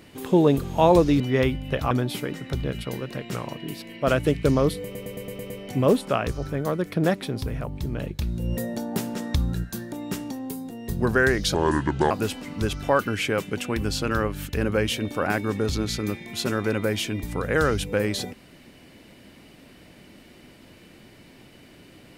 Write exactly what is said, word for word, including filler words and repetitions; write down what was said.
pulling all of these, they demonstrate the potential of the technologies. But I think the most, most valuable thing are the connections they help you make. We're very excited about this, this partnership between the Center of Innovation for Agribusiness and the Center of Innovation for Aerospace.